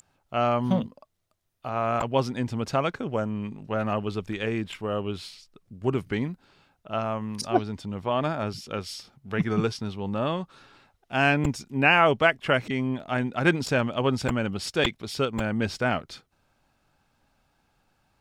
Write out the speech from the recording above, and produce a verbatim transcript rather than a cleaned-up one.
Um, hmm. uh, I wasn't into Metallica when when I was of the age where I was would have been. Um, I was into Nirvana, as as regular listeners will know. And now backtracking, I I didn't say I, I wouldn't say I made a mistake, but certainly I missed out.